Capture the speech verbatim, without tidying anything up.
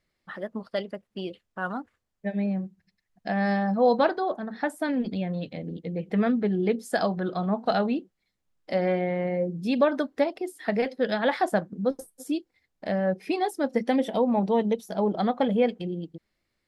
وحاجات مختلفة كتير، فاهمة؟ تمام. آه هو برضو انا حاسه إن يعني ال- الاهتمام باللبس او بالاناقه قوي، آه دي برضو بتعكس حاجات في- على حسب. بصي، آه في ناس ما بتهتمش قوي بموضوع اللبس او الاناقه اللي هي